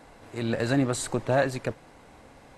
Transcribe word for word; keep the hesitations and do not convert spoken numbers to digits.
اللي اذاني بس كنت هاذي كابتن